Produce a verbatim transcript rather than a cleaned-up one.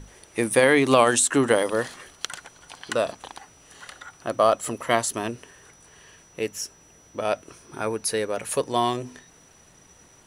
a very large screwdriver that I bought from Craftsman. It's about, I would say, about a foot long